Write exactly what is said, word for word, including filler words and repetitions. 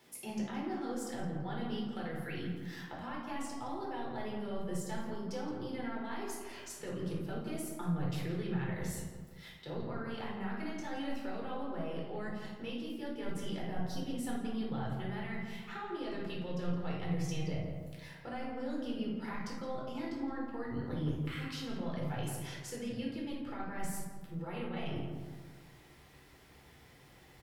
And I'm the host of Wannabe Clutter-Free, a podcast all about letting go of the stuff we don't need in our lives so that we can focus on what truly matters. Don't worry, I'm not going to tell you to throw it all away or make you feel guilty about keeping something you love, no matter how many other people don't quite understand it. But I will give you practical and, more importantly, actionable advice so that you can make progress right away.